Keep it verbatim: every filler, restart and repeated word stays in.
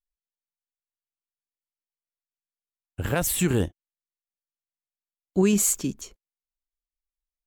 Rassurer. Уяснить.